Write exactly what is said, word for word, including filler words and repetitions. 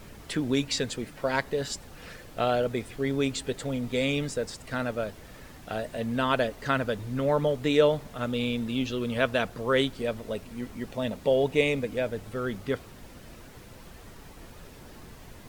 two weeks since we've practiced. Uh, it'll be three weeks between games. That's kind of a, a, a not a kind of a normal deal. I mean, usually when you have that break, you have like you're, you're playing a bowl game, but you have a very different